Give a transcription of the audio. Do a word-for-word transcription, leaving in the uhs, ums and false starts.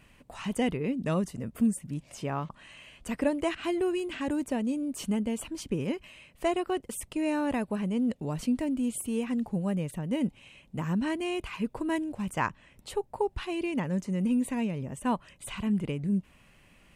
과자를 넣어주는 풍습이 있죠. 자, 그런데 할로윈 하루 전인 지난달 삼십일 페러것 스퀘어라고 하는 워싱턴 디씨의 한 공원에서는 나만의 달콤한 과자 초코파이를 나눠주는 행사가 열려서 사람들의 눈